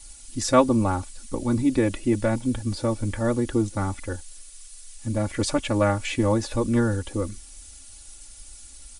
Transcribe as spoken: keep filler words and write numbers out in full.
He seldom laughed, but when he did, he abandoned himself entirely to his laughter, and after such a laugh she always felt nearer to him.